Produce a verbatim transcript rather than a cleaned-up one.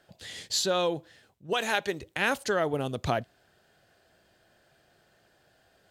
So what happened after I went on the podcast?